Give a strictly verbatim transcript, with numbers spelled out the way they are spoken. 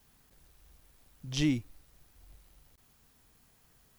G